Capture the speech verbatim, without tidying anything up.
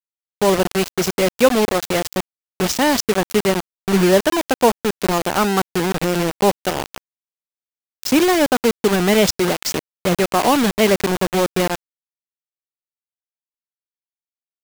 polven rikkisiteet jo murrosiässä ja säästivät siten lyhyeltä, mutta kohtuuttomalta ammattiurheilijan kohtalolta. Sillä, jota kutsumme menestyjäksi ja joka on neljäkymmentävuotiaana